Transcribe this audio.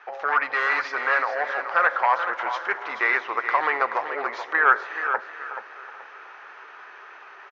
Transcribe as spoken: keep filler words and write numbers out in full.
forty days, and then also Pentecost, which was fifty days with the coming of the Holy Spirit.